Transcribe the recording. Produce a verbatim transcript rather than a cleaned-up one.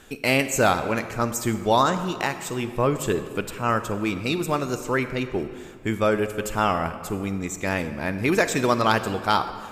The answer when it comes to why he actually voted for Tara to win. He was one of the three people who voted for Tara to win this game, and he was actually the one that I had to look up